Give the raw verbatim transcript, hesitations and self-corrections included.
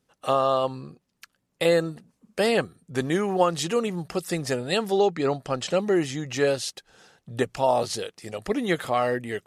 Um, and bam, the new ones, you don't even put things in an envelope. You don't punch numbers. You just deposit, you know, put in your card, your